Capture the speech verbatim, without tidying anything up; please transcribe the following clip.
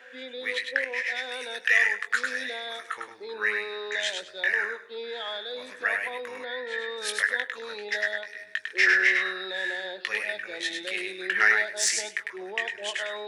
We just couldn't just be there with cold rain, just down with raggedy boys, spectacle and turned into the church, playing noisy game, hide and seek,